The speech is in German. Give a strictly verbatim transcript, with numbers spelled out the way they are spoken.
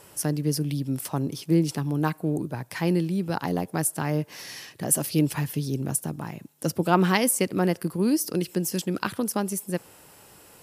sein, die wir so lieben, von Ich will nicht nach Monaco über Keine Liebe, I Like My Style. Da ist auf jeden Fall für jeden was dabei. Das Programm heißt, sie hat immer nett gegrüßt und ich bin zwischen dem achtundzwanzigsten September